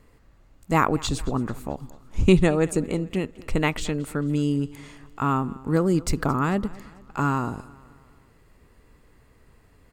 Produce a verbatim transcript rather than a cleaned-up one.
that which is wonderful. You know, it's an intimate connection for me, um, really to God, uh,